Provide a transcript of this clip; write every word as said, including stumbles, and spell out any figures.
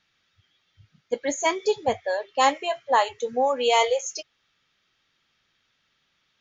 The presented method can be applied to more realistic